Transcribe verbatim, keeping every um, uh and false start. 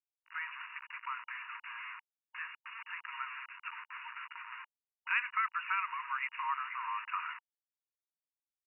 ninety-five percent of Uber Eats orders are on time.